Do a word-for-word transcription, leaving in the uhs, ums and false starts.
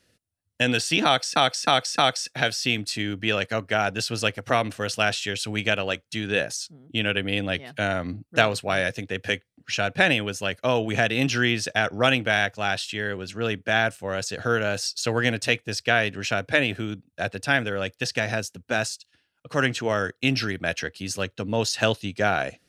And the Seahawks, Hawks, Hawks, Hawks have seemed to be like, oh God, this was like a problem for us last year, so we got to like do this. You know what I mean? Like, yeah. um, that was why I think they picked Rashad Penny. Was like, oh, we had injuries at running back last year. It was really bad for us. It hurt us. So we're going to take this guy, Rashad Penny, who at the time they were like, this guy has the best, according to our injury metric, he's like the most healthy guy.